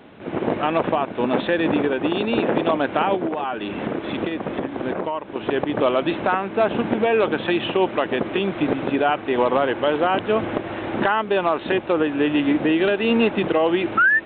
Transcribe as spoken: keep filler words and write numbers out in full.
hanno fatto una serie di gradini fino a metà uguali, sicché il corpo si abitua alla distanza. Sul più bello che sei sopra, che tenti di girarti e guardare il paesaggio, cambiano al setto dei, dei, dei gradini e ti trovi